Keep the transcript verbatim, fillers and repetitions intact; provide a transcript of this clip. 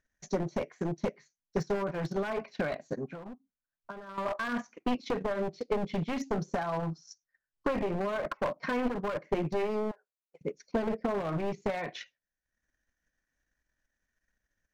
in tics and tics disorders like Tourette syndrome. And I'll ask each of them to introduce themselves, where they work, what kind of work they do, if it's clinical or research,